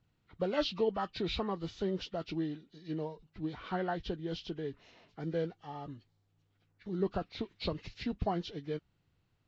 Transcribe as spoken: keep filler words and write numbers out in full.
But let's go back to some of the things that we, you know, we highlighted yesterday, and then um, we'll look at two, some few points again.